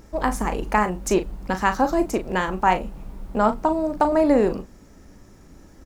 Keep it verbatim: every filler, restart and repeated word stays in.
ต้องอาศัยการจิบนะคะค่อยๆจิบน้ำไปเนาะต้องต้องไม่ลืม